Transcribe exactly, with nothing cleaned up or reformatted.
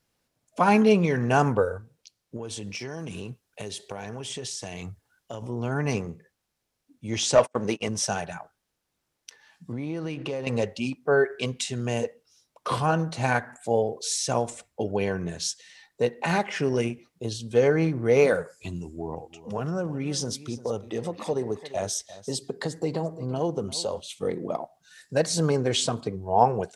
Finding your number was a journey, as Brian was just saying, of learning yourself from the inside out. Really getting a deeper, intimate, contactful self-awareness that actually is very rare in the world. One of the reasons people have difficulty with tests is because they don't know themselves very well. That doesn't mean there's something wrong with